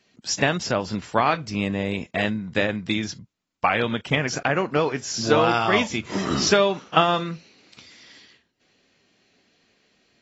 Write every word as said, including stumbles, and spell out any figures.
stem cells and frog D N A and then these biomechanics. I don't know. It's so wow. crazy. So, um,